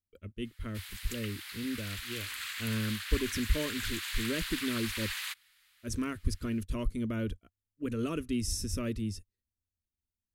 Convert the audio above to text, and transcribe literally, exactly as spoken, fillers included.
a big part to play in that. Yeah. Um, but it's important to, to recognise that, as Mark was kind of talking about, with a lot of these societies,